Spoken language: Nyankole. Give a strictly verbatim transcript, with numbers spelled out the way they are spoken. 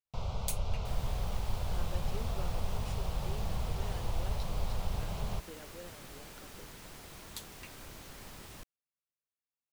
ahagati y'obubaho bw'eshonda hariho erangi ya kinekye hariho omupiira gw'erangi ya kakobe.